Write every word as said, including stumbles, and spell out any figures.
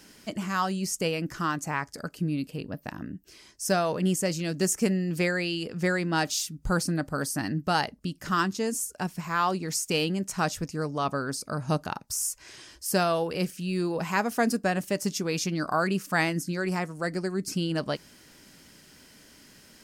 and how you stay in contact or communicate with them. So, and he says, you know, this can vary very much person to person, but be conscious of how you're staying in touch with your lovers or hookups. So if you have a friends with benefits situation, you're already friends and you already have a regular routine of like